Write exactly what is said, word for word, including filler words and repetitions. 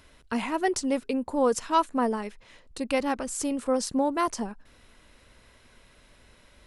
I haven't lived in courts half my life to get up a scene for a small matter.